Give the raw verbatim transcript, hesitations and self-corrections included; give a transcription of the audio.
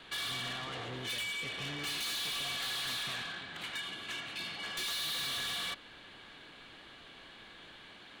the analogy that if you sit down and check